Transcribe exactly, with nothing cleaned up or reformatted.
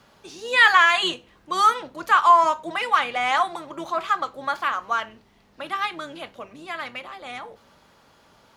เฮียอะไรมึงกูจะออกกูไม่ไหวแล้วมึงดูเขาทำกับกูมาสามวันไม่ได้มึงเหตุผลพี่อะไรไม่ได้แล้ว